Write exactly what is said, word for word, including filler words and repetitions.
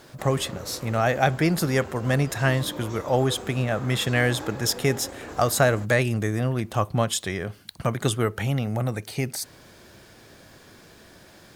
approaching us. You know, I, I've been to the airport many times because we're always picking up missionaries, but these kids, outside of begging, they didn't really talk much to you. But because we were painting, one of the kids